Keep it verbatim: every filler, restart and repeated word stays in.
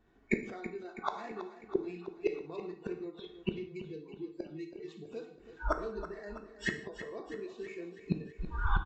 فعندنا عالم طويل مالتي كبير جدا موجود في امريكا اسمه فيلم. الراجل ده قال في فترات الريسيشن